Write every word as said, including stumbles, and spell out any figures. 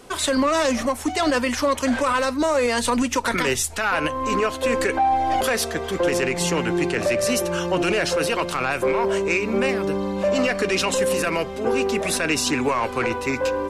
Seulement là, je m'en foutais, on avait le choix entre une poire à lavement et un sandwich au caca. Mais Stan, ignores-tu que presque toutes les élections depuis qu'elles existent ont donné à choisir entre un lavement et une merde? Il n'y a que des gens suffisamment pourris qui puissent aller si loin en politique.